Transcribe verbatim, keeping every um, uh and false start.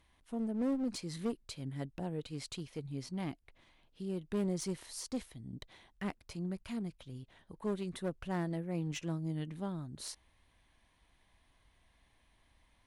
From the moment his victim had burrowed his teeth in his neck, he had been as if stiffened, acting mechanically, according to a plan arranged long in advance.